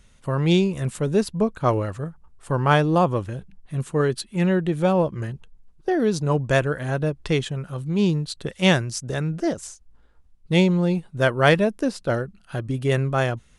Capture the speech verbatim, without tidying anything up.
For me and for this book, however, for my love of it, and for its inner development, there is no better adaptation of means to ends than this. Namely, that right at the start I begin by